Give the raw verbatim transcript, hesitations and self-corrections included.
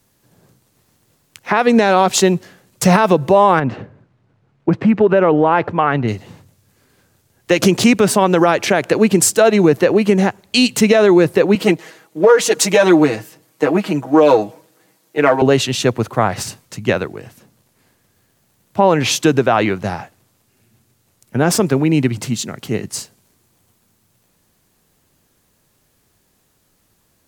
Having that option to have a bond with people that are like-minded, that can keep us on the right track, that we can study with, that we can ha- eat together with, that we can worship together with, that we can grow in our relationship with Christ together with. Paul understood the value of that. And that's something we need to be teaching our kids.